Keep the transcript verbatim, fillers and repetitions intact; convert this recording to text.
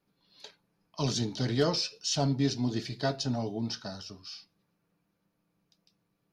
Els interiors s'han vist modificats en alguns casos.